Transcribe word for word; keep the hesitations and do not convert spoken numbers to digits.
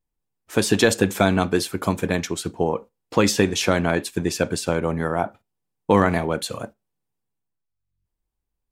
For suggested phone numbers for confidential support, please see the show notes for this episode on your app or on our website.